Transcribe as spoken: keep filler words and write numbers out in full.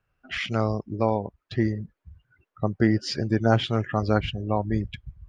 International Law Team competes in the National Transactional Law Meet.